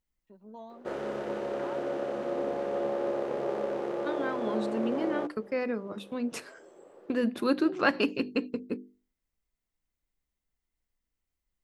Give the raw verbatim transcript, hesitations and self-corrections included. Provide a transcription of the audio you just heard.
Longe. Não, não, longe da minha não, que eu quero, eu gosto muito. Da tua, tudo bem.